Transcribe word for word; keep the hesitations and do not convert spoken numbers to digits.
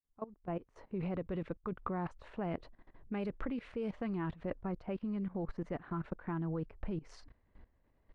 Old Bates, who had a bit of a good grassed flat, made a pretty fair thing out of it by taking in horses at half a crown a week apiece.